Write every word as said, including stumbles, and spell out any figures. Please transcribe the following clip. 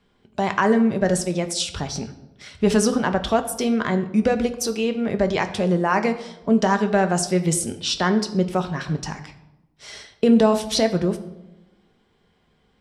bei allem, über das wir jetzt sprechen. Wir versuchen aber trotzdem, einen Überblick zu geben über die aktuelle Lage und darüber, was wir wissen. Stand Mittwochnachmittag. Im Dorf Przewodów